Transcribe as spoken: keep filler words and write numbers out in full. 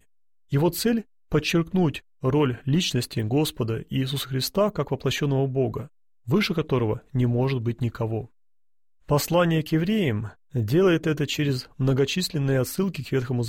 Его цель – подчеркнуть роль личности Господа Иисуса Христа как воплощенного Бога, выше которого не может быть никого. Послание к евреям делает это через многочисленные отсылки к Ветхому